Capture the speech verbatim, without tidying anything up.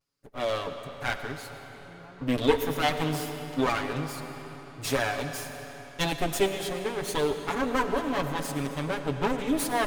uh, Packers. Be look for Falcons, Lions, Jags, and it continues from there. So I don't know when my voice is going to come back, but Bo, you saw